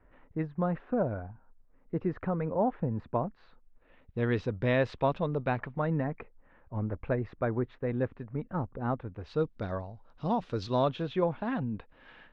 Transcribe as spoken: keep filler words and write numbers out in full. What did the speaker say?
is my fur. It is coming off in spots. There is a bare spot on the back of my neck, on the place by which they lifted me up out of the soap barrel, half as large as your hand.